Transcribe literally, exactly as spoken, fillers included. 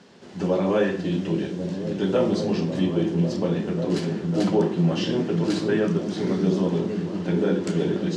Дворовая территория. И тогда мы сможем требовать муниципальный контроль уборки машин, которые стоят, допустим, на газонах и так далее, и так далее. То есть